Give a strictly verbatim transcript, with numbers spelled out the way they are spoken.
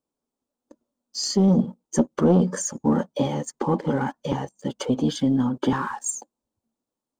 Soon, the breaks were as popular as the traditional jazz.